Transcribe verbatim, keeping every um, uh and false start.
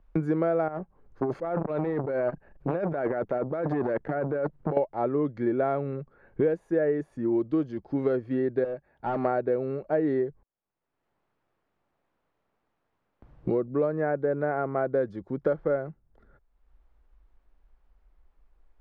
Zi me la, fofoa gblɔ nɛ be neda gatagbadzɛ ɖeka ɖe kpɔ alo gli la ŋu ɣe sia ɣi si wòdo dziku vevie ɖe ame aɖe ŋu eye wògblɔ nya aɖe na ame aɖe dzikuteƒe.